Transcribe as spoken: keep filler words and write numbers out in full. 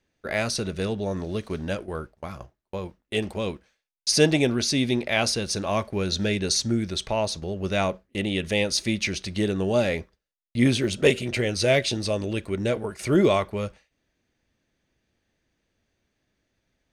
asset available on the Liquid network. Wow. Quote, end quote. Sending and receiving assets in Aqua is made as smooth as possible without any advanced features to get in the way. Users making transactions on the Liquid network through Aqua